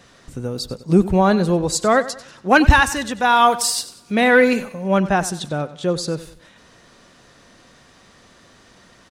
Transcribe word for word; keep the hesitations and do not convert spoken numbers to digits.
For those, but Luke one is where we'll start. One passage about Mary, one passage about Joseph.